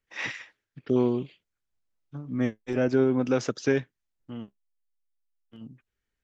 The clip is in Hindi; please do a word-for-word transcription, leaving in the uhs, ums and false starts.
तो मेरा जो मतलब सबसे हम्म, हम्म,